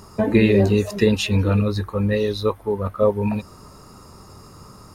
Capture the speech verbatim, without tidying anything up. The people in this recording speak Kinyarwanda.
n'ubwiyunge ifite inshingano zikomeye zo kubaka ubumwe